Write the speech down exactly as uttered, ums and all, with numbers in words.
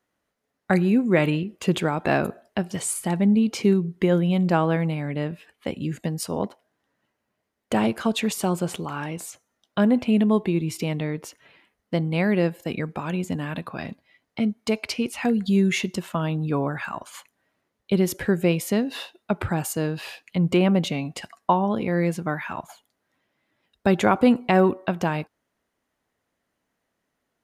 Are you ready to drop out of the seventy-two billion dollars narrative that you've been sold? Diet culture sells us lies, unattainable beauty standards, the narrative that your body's inadequate, and dictates how you should define your health. It is pervasive, oppressive, and damaging to all areas of our health. By dropping out of diet